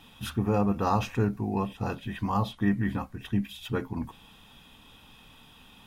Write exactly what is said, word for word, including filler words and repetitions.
das Gewerbe darstellt, beurteilt sich maßgeblich nach Betriebszweck und